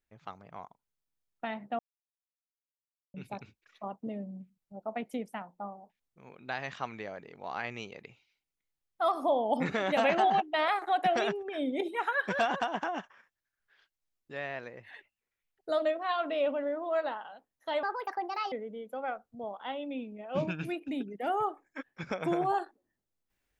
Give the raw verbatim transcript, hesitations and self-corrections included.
ยังฟังไม่ออกไปต้องจัดคอร์สหนึ่งแล้วก็ไปจีบสาวต่อได้แค่คำเดียวดิบอกไอ้นี่อะดิโอ้โหอย่าไปพูดนะเขาจะวิ่งหนีแย่เลยลองนึกภาพดีคนไม่พูดอ่ะใครมาพูดกับคุณก็ได้อยู่ดีๆก็แบบบอกไอ้หนีแล้ววิ่งหนีเด้อกลัว